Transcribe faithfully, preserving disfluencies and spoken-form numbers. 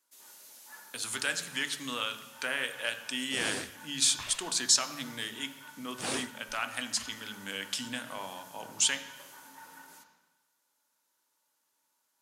Altså for danske virksomheder, der er det i stort set sammenhængende ikke noget problem, at der er en handelskrig mellem Kina og, og U S A.